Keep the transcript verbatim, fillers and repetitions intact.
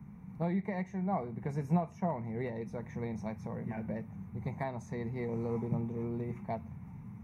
No, you can actually know because it's not shown here. Yeah, it's actually inside. Sorry, yeah. My bad. You can kind of see it here a little bit under the leaf cut.